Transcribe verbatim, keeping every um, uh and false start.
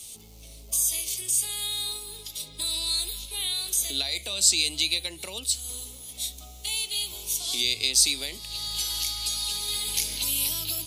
light और CNG के controls, ये एसी वेंट,